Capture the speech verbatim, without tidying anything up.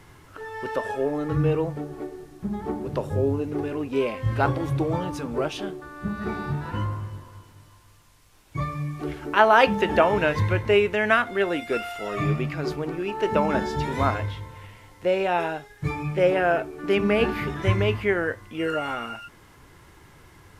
with the hole in the middle, with the hole in the middle, yeah, got those donuts in Russia? I like the donuts, but they, they're not really good for you, because when you eat the donuts too much, they, uh, they, uh, they make, they make your, your, uh,